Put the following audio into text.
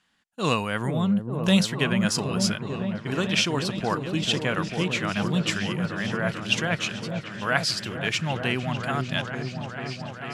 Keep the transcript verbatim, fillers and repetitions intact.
Hello everyone, Hello, thanks for giving us a listen. If you'd like to show our support, please check out our Patreon and Linktree under Interactive Distractions, or access to additional Day One content.